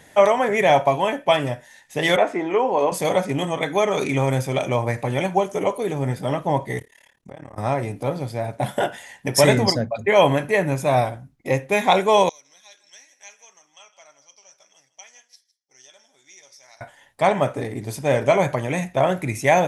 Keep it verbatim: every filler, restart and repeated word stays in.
La broma y mira, apagón en España. Seis horas sin luz o doce horas sin luz, no recuerdo. Y los venezolanos, los españoles vueltos locos y los venezolanos como que, bueno, ay, entonces, o sea, ¿de cuál Sí, es tu exacto. preocupación? ¿Me entiendes? O sea, este es algo, no es, al- no es algo normal para nosotros estando en España, pero ya lo hemos vivido, o sea, cálmate. Y entonces, de verdad, los españoles estaban criciados.